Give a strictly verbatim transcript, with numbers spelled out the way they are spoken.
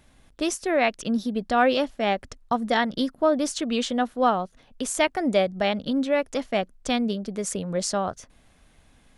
This direct inhibitory effect of the unequal distribution of wealth is seconded by an indirect effect tending to the same result.